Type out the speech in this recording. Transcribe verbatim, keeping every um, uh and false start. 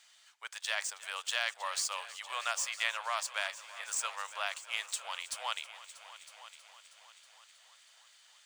with the Jacksonville Jaguars, so you will not see Daniel Ross back in the silver and black in twenty twenty.